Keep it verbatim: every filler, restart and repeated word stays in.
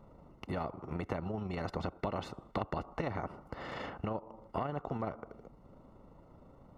ja miten mun mielestä on se paras tapa tehdä. No aina kun mä